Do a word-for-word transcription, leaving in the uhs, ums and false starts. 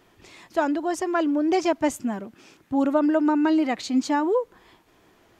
so అందుకోసం వాళ్ళు ముందే చెప్పేస్తున్నారు, పూర్వంలో మమ్మల్ని రక్షించావు,